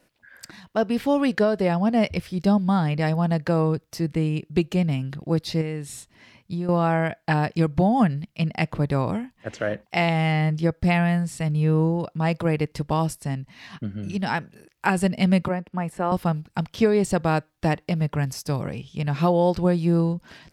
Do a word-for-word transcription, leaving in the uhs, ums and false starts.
But before we go there, I want to, if you don't mind, I want to go to the beginning, which is you are uh, you're born in Ecuador. That's right. And your parents and you migrated to Boston. Mm-hmm. You know, I'm, as an immigrant myself, I'm I'm curious about that immigrant story. You know, how old were you